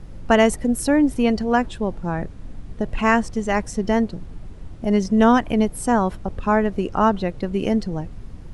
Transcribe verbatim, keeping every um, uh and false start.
But as concerns the intellectual part, the past is accidental, and is not in itself a part of the object of the intellect.